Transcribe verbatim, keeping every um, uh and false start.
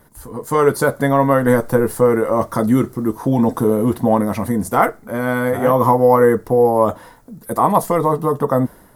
förutsättningar och möjligheter för ökad djurproduktion och utmaningar som finns där. Jag har varit på ett annat företagsbesök klockan